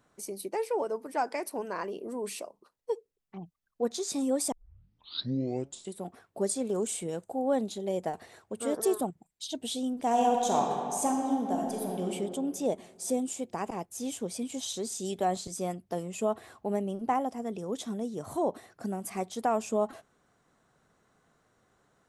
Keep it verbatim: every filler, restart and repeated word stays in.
兴趣，但是我都不知道该从哪里入手。哎，我之前有想说这种国际留学顾问之类的，我觉嗯嗯。得这种是不是应该要找相应的这种留学中介，先去打打基础，先去实习一段时间，等于说我们明白了它的流程了以后，可能才知道说